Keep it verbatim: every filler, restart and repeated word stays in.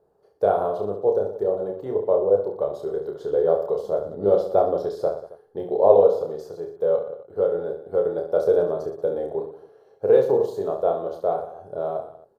tämähän on sellainen potentiaalinen kilpailuetu kanssa yrityksille jatkossa, että myös tämmöisissä niin kuin aloissa, missä sitten hyödynnettäisiin enemmän sitten niin kuin resurssina tämmöistä ää,